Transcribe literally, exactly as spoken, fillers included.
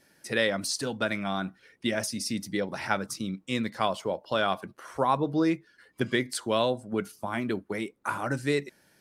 today, I'm still betting on the S E C to be able to have a team in the college football playoff, and probably the Big twelve would find a way out of it.